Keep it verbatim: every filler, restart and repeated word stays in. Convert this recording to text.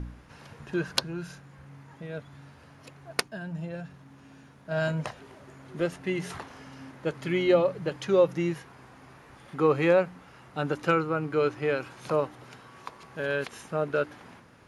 two screws here and here, and this piece, the three, uh, the two of these go here, and the third one goes here. So uh, it's not that